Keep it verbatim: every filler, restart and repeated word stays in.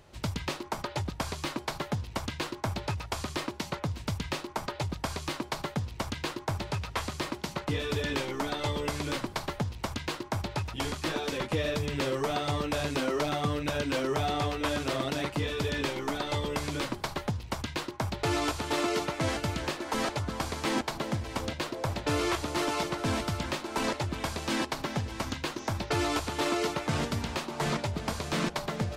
Get it around. You gotta get it around and around and around and on and get it around.